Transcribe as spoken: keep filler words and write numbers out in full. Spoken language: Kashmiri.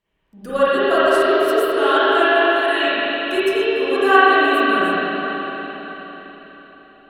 دورن پتہٕ چھُ سُہ سرٛان کرنہٕ ورٲے تِتھٕے گُمہٕ دار قمیض منٛز۔